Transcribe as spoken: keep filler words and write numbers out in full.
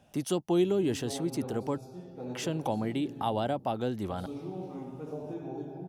तिचो पयलो यशस्वी चित्रपट ऍक्शन कॉमेडी आवारा पागल दीवाना.